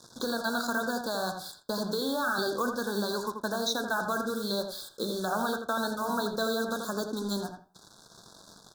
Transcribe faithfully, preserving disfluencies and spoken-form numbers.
ممكن ان انا اخرجها كهديه على الاوردر اللي هيخرج، فده يشجع برضو العملاء بتوعنا ان هم يبداوا ياخدوا الحاجات مننا.